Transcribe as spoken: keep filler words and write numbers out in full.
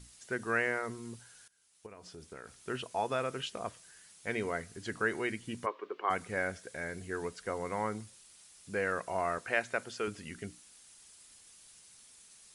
Instagram. What else is there? There's all that other stuff. Anyway, it's a great way to keep up with the podcast and hear what's going on. There are past episodes that you can